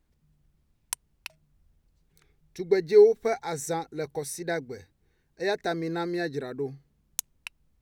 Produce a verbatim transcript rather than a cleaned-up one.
Tugbedzewo ƒe azã le kɔsiɖagbe eya ta mina míadzra ɖo.